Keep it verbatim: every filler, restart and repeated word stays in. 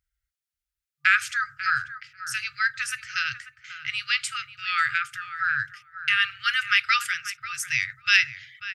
After work. So he worked as a cook, and he went to a bar after work, and one of my girlfriends was there, but